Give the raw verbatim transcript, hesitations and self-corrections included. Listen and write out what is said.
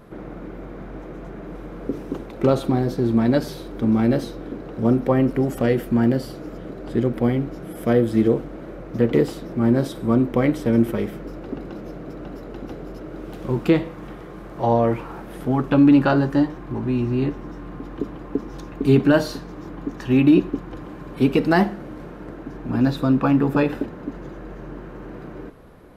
Plus minus is minus, तो minus one point two five minus zero point five zero, that is minus one point seven five. Okay, और fourth term भी निकाल लेते हैं, वो भी इजी है. ए प्लस थ्री डी, ए कितना है minus one point two five,